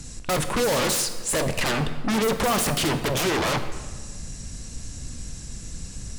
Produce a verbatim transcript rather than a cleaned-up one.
Of course, said the Count, we will prosecute the jeweler.